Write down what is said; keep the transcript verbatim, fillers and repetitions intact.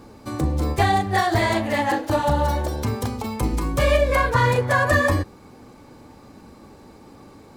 Canta alegre era il cor, figlia mai t'avrà.